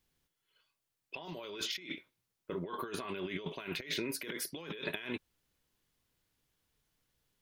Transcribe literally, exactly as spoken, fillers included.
Palm oil is cheap, but workers on illegal plantations get exploited and